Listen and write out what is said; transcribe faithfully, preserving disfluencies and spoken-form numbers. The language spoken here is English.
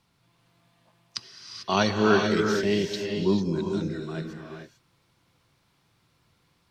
I heard a faint movement under my feet.